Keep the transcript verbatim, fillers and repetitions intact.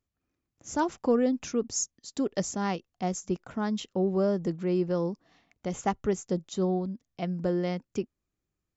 South Korean troops stood aside as they crunched over the gravel that separates the zone's emblematic